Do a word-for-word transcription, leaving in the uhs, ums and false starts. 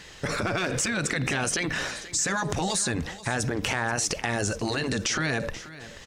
Two, it's good casting. Sarah Paulson has been cast as Linda Tripp.